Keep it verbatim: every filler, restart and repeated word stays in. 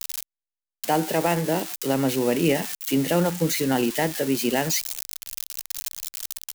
D'altra banda, la masoveria tindrà una funcionalitat de vigilància.